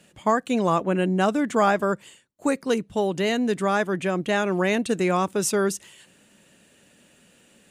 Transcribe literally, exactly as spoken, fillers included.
parking lot when another driver quickly pulled in. The driver jumped out and ran to the officers.